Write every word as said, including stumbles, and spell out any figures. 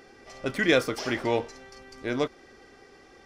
The two D S looks pretty cool. It looks